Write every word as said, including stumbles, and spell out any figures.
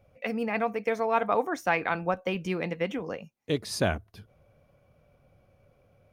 I mean, I don't think there's a lot of oversight on what they do individually. Except